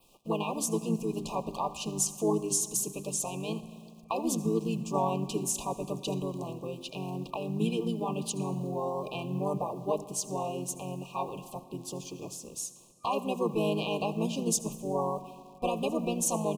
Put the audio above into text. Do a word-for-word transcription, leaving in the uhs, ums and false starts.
When I was looking through the topic options for this specific assignment, I was weirdly drawn to this topic of gendered language, and I immediately wanted to know more and more about what this was and how it affected social justice. I've never been, and I've mentioned this before, but I've never been someone